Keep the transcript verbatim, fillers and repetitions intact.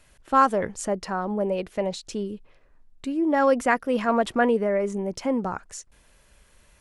"Father," said Tom when they had finished tea, "do you know exactly how much money there is in the tin box?"